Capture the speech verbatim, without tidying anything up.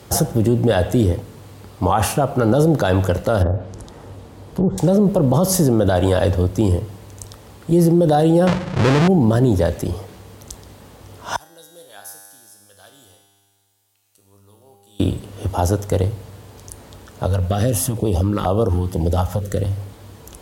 सियासत वजूद में आती है, मुआशरा अपना नज़म कायम करता है, तो उस नज़म पर बहुत सी ज़िम्मेदारियाँ आयद होती हैं। ये ज़िम्मेदारियाँ बेमूम मानी जाती हैं। हर नज़्म रियासत की ज़िम्मेदारी है कि वो लोगों की हिफाजत करे, अगर बाहर से कोई हमला आवर हो तो मुदाफ़त करे,